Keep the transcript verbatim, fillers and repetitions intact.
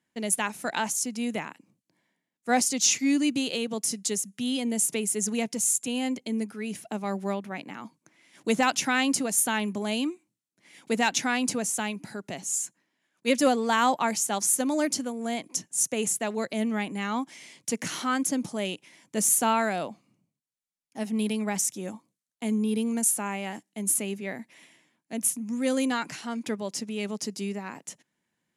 And is that for us to do that? For us to truly be able to just be in this space is we have to stand in the grief of our world right now without trying to assign blame, without trying to assign purpose. We have to allow ourselves, similar to the Lent space that we're in right now, to contemplate the sorrow of needing rescue and needing Messiah and Savior. It's really not comfortable to be able to do that.